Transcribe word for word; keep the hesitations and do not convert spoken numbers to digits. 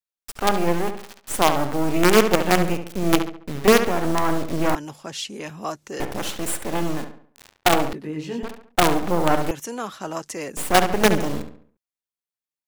ستانیه سالبوری به رنگی که به درمان یا نخوشی هات تشخیص کرن او دبیجن او باورگرتنا خلات سر بلندن.